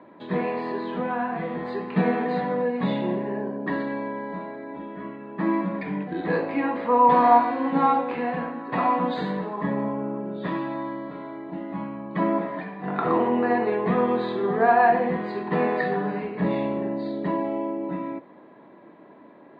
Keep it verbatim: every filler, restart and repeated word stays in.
Looking for one I kept on the stores. How many rules to write to be